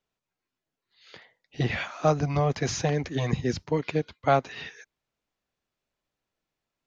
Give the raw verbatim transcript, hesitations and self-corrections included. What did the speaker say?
He had not a cent in his pocket but